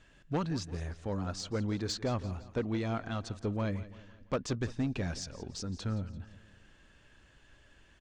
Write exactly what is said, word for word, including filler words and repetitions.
What is there for us when we discover that we are out of the way, but to bethink ourselves and turn?